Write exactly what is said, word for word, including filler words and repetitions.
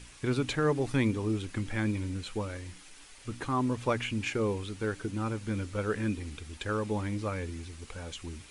It is a terrible thing to lose a companion in this way, but calm reflection shows that there could not have been a better ending to the terrible anxieties of the past week.